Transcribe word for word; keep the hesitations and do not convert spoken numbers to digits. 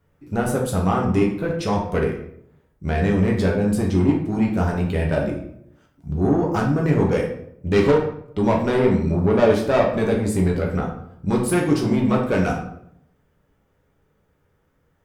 इतना सब सामान देखकर चौंक पड़े। मैंने उन्हें जगन से जुड़ी पूरी कहानी कह डाली। वो अनमने हो गए। देखो, तुम अपना ये मुंह बोला रिश्ता अपने तक ही सीमित रखना, मुझसे कुछ उम्मीद मत करना।